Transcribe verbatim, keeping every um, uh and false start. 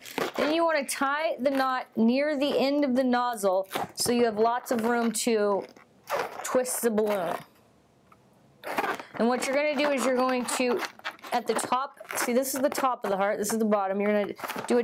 Then you want to tie the knot near the end of the nozzle so you have lots of room to twist the balloon. And what you're going to do is you're going to, at the top, see this is the top of the heart, this is the bottom, you're going to do a